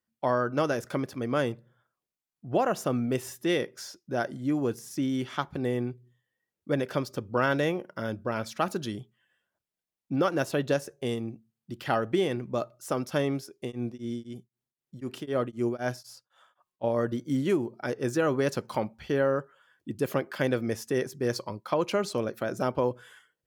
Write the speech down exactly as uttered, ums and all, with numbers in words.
or now that it's coming to my mind, what are some mistakes that you would see happening when it comes to branding and brand strategy? Not necessarily just in the Caribbean, but sometimes in the U K or the U S or the E U. Is there a way to compare the different kind of mistakes based on culture? So like, for example,